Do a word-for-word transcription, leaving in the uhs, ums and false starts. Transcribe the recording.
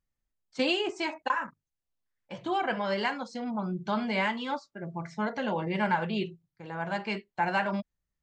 Sí, sí está. Estuvo remodelándose un montón de años, pero por suerte lo volvieron a abrir, que la verdad que tardaron.